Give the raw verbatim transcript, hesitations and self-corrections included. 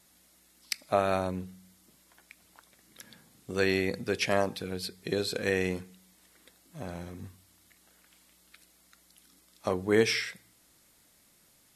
Um, the the chant is is a um, a wish